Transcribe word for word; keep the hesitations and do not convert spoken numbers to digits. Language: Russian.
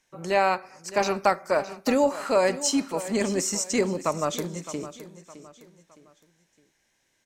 для, скажем так, трех типов нервной системы там, наших детей.